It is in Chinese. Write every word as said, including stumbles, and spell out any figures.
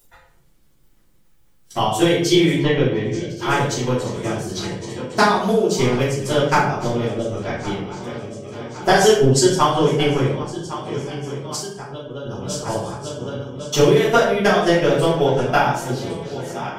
好，所以基于这个原理，它有机会走一段时间。到目前为止，这个看法都没有任何改变。但是股市操作一定会有市场认不认同的时候嘛？九月份遇到这个中国恒大的事情。